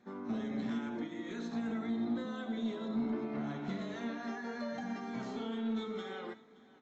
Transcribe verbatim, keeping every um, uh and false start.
I'm happiest in Marion.